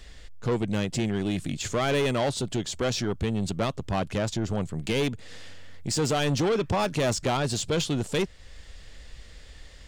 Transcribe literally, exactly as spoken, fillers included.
COVID nineteen relief each Friday, and also to express your opinions about the podcast. Here's one from Gabe. He says, I enjoy the podcast, guys, especially the faith.